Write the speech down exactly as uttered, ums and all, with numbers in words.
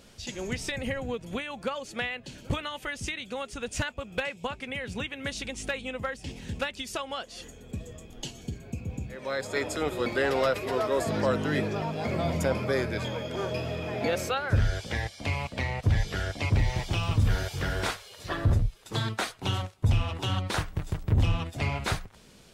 And we're sitting here with Will Ghost, man, putting on for his city, going to the Tampa Bay Buccaneers, leaving Michigan State University. Thank you so much. Everybody stay tuned for Day in the Life of Will Ghost in Part three, Tampa Bay edition. Yes, sir.